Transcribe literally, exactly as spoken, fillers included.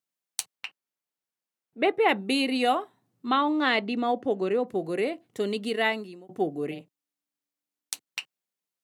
Bepe abiriyo ma ong'adi ma opogore opogore to nigi rangi mopogore.